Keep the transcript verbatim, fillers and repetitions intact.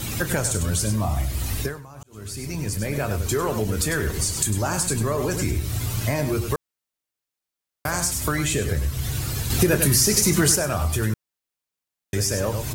their customers in mind. Their modular seating is made out of durable materials to last and grow with you, and with fast free shipping. Get up to sixty percent off during the sale